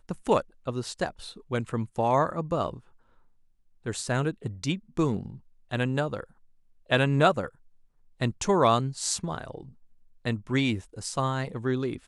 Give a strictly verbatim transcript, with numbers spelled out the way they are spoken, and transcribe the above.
the foot of the steps, when from far above there sounded a deep boom, and another, and another, and Turan smiled and breathed a sigh of relief.